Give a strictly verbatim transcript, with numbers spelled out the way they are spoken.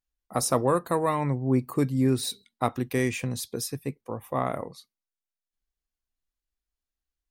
As a workaround, we could use application-specific profiles.